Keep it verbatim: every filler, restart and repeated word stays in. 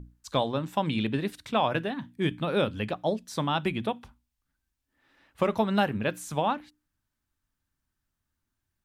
Skal en familiebedrift klare det uten å ødelegge alt som er bygget opp? For å komme nærmere et svar